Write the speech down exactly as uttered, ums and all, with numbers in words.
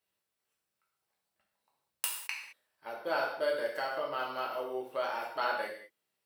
Akpe akpe ɖeka ƒe mama ewo ƒe akpa ɖe.